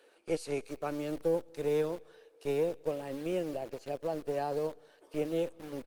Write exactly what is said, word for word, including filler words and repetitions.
Ese equipamiento creo que con la enmienda que se ha planteado tiene